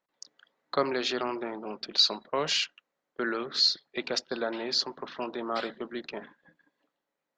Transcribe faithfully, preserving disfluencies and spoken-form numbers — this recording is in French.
Comme les Girondins dont ils sont proches, Pelouse et Castellane sont profondément républicains.